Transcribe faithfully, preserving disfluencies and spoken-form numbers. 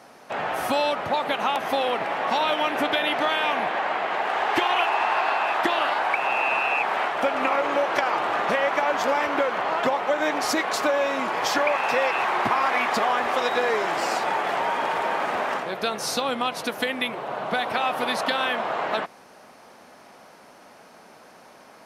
Forward pocket, half forward. High one for Benny Brown. Got it! Got it! The no-looker. Here goes Langdon. Got within sixty. Short kick. Party time for the D's. They've done so much defending back half of this game.